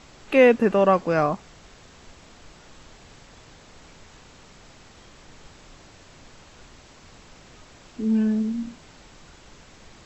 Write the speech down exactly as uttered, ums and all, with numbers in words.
게 되더라고요. 음.